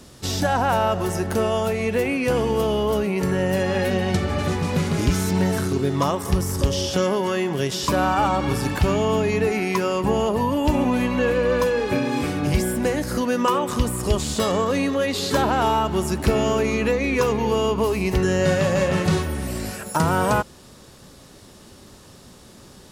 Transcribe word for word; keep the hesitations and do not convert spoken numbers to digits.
Shabbos koire yoine Ismech b'malchus chosho imre Shabbos koire yoine Ismech b'malchus chosho imre Shabbos koire yoine Ah